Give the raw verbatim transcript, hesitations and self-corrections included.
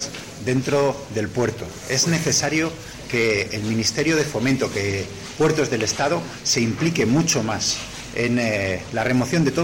dentro del puerto. Es necesario que el Ministerio de Fomento, que Puertos del Estado, se implique mucho más en eh, la remoción de todo